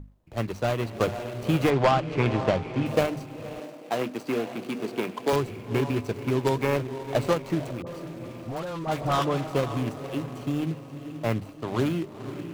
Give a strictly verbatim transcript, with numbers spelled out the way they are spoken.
appendicitis, but T J Watt changes that defense. I think the Steelers can keep this game close. Maybe it's a field goal game. I saw two tweets. One of them, Mike Tomlin said he's eighteen and three